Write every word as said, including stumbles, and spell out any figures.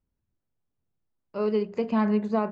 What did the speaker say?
Öylelikle kendine güzel